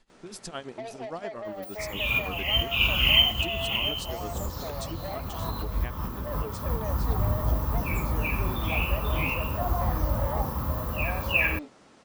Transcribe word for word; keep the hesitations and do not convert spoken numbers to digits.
This time it was the right arm of the tank car that did do so much damage to the two conscious of what happened in those seconds.